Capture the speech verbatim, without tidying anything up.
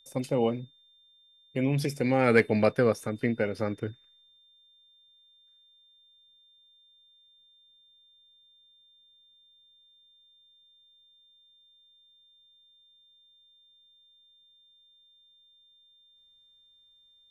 Bastante bueno. Tiene un sistema de combate bastante interesante.